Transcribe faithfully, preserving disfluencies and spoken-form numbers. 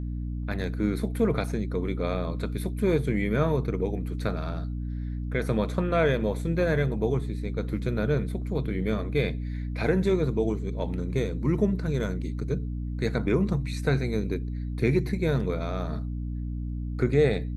아니야, 그 속초를 갔으니까 우리가 어차피 속초에 좀 유명한 것들을 먹으면 좋잖아. 그래서 뭐 첫날에 뭐 순대나 이런 거 먹을 수 있으니까 둘째 날은 속초가 또 유명한 게 다른 지역에서 먹을 수 없는 게 물곰탕이라는 게 있거든? 그 약간 매운탕 비슷하게 생겼는데 되게 특이한 거야. 그게